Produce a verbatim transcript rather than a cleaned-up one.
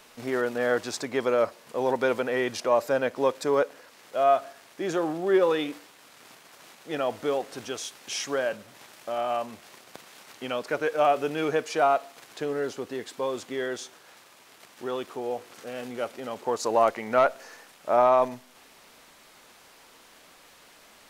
here and there just to give it a, a little bit of an aged, authentic look to it. Uh, these are really, you know, built to just shred. Um, you know, it's got the, uh, the new Hipshot tuners with the exposed gears. Really cool. And you got, you know, of course, the locking nut. Um,